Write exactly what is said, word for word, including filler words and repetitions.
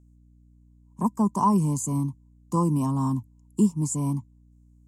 Rakkautta aiheeseen, toimialaan, ihmiseen